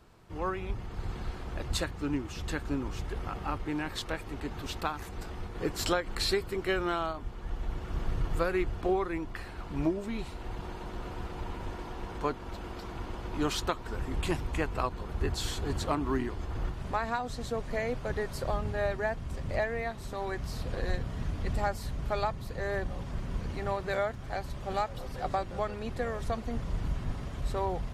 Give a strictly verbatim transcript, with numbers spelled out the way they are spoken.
Worrying? Check the news, check the news. I've been expecting it to start. It's like sitting in a very boring movie, but you're stuck there. You can't get out of it. It's it's unreal. My house is okay, but it's on the red area, so it's uh, it has collapsed. Uh, you know, the earth has collapsed about one meter or something. So.